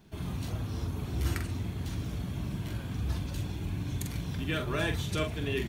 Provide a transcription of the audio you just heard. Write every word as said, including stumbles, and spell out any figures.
You got rags stuffed in the